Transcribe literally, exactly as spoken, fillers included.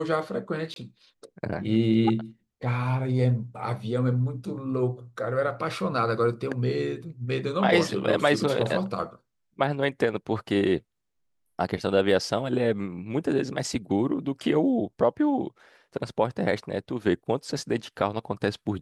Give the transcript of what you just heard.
já frequente. É. E, cara, e é, avião é muito louco, cara. Eu era apaixonado, agora eu tenho medo. Medo eu não Mas, gosto, eu, é, eu mas, fico é, desconfortável. mas não entendo porque a questão da aviação ele é muitas vezes mais seguro do que o próprio transporte terrestre, né? Tu vê quantos acidentes de carro não acontecem por